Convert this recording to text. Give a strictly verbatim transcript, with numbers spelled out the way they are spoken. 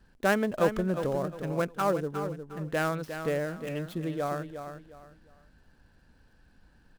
Diamond opened the door and went out of the room and down the stair and into the yard.